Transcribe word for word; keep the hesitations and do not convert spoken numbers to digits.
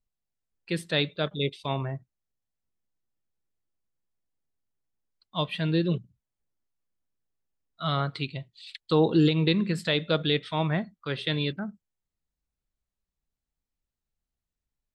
किस टाइप का प्लेटफॉर्म है? ऑप्शन दे दूं? आ, ठीक है। तो लिंक्डइन किस टाइप का प्लेटफॉर्म है, क्वेश्चन ये था।